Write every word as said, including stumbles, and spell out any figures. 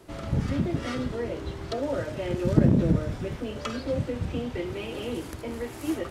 Visit Bend Bridge or Van Nora store between April fifteenth and May eighth and receive a